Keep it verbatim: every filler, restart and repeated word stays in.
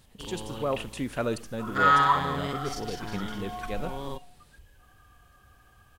It's just as well for two fellows to know the words of one another before they begin to live together.